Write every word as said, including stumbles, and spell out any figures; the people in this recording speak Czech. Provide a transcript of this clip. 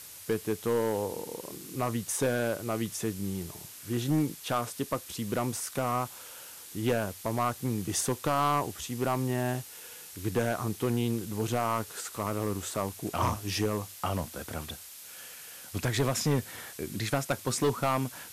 Opět je to na více, na více dní. No. V jižní části pak Příbramská je památník Vysoká u Příbramě, kde Antonín Dvořák skládal Rusalku a ano, žil. Ano, to je pravda. No takže vlastně, když vás tak poslouchám,